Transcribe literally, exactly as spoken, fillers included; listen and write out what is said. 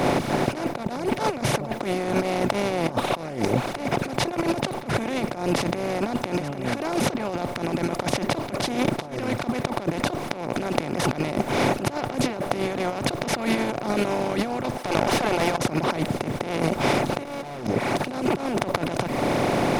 なんかランタンがすごく有名で、はい、で街並みもちょっと古い感じで、なんていうんですかね、フランス領だったので昔、ちょっと黄色い壁とかで、ちょっとなんていうんですかね、ザ・アジアっていうよりは、ちょっとそういうあのヨーロッパのおしゃれな要素も入ってて、でランタンとかがた